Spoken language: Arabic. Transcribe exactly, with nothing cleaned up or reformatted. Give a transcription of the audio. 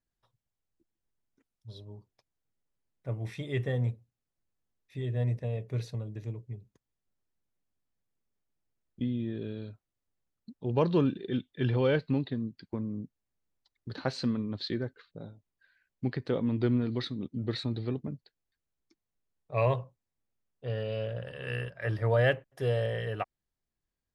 مظبوط. طب وفي ايه تاني؟ في ايه تاني تاني بيرسونال ديفلوبمنت؟ في آه، وبرضه ال- ال- الهوايات ممكن تكون بتحسن من نفسيتك، فممكن تبقى من ضمن البيرسونال ديفلوبمنت. اه. آه، الهوايات، آه،